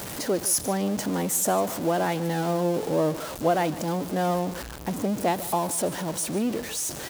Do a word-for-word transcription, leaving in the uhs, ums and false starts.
to explain to myself what I know or what I don't know, I think that also helps readers.